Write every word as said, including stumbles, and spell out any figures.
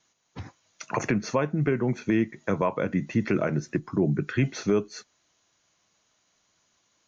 Auf dem zweiten Bildungsweg erwarb er die Titel eines Diplom-Betriebswirts.